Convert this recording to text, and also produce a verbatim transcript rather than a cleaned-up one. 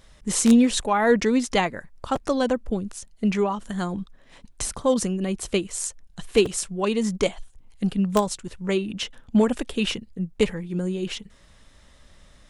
The senior squire drew his dagger, cut the leather points, and drew off the helm, disclosing the knight's face, a face white as death, and convulsed with rage, mortification, and bitter humiliation.